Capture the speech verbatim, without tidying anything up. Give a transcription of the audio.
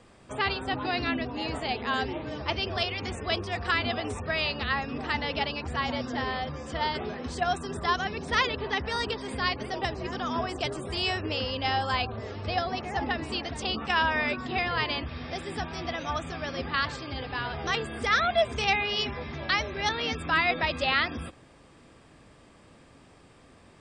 Exciting stuff going on with music. Um, I think later this winter, kind of in spring, I'm kind of getting excited to, to show some stuff. I'm excited because I feel like it's a side that sometimes people don't always get to see of me, you know, like they only sometimes see the Tinka or Caroline, and this is something that I'm also really passionate about. My sound is very, I'm really inspired by dance.